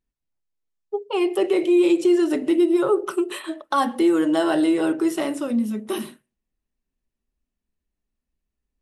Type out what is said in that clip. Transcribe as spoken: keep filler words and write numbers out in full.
ऐसा क्या कि यही चीज हो सकती है, क्योंकि वो आते ही उड़ने वाली और कोई सेंस हो ही नहीं सकता।